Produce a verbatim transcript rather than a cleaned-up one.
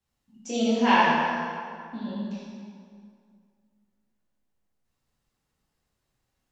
จริงค่ะอืม